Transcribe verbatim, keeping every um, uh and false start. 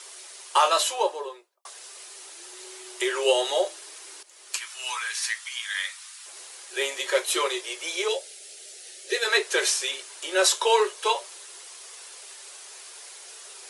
alla sua volontà. E l'uomo, che vuole seguire le indicazioni di Dio, deve mettersi in ascolto